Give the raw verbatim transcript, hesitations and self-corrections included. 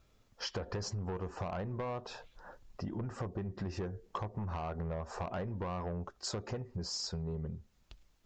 Stattdessen wurde vereinbart, die unverbindliche Kopenhagener Vereinbarung zur Kenntnis zu nehmen.